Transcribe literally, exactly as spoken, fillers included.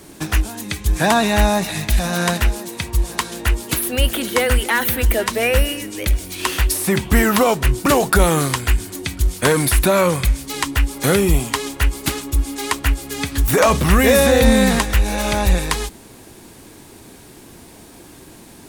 Ay, ay, ay. It's Mickey Jelly Africa, baby. C P Rob Blocker M-Star. Hey. The Uprising. Yeah.